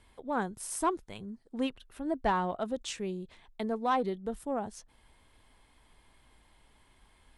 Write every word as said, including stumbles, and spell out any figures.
At once something leaped from the bough of a tree and alighted before us.